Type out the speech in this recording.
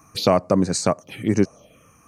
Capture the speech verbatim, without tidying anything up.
saattamisessa Yhdysvaltojen